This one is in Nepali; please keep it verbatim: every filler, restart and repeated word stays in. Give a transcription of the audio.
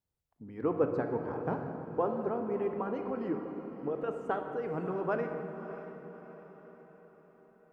मेरो बच्चाको खाता पन्ध्र मिनेटमा नै खोलियो। म त साँच्चै भन्नु हो भने